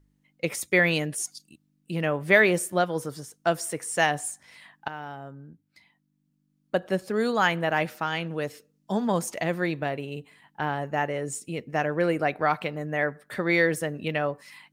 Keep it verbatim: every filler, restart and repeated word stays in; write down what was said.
experienced, you know, various levels of, of success. Um, but the through line that I find with almost everybody uh, that is, that are really like rocking in their careers and, you know,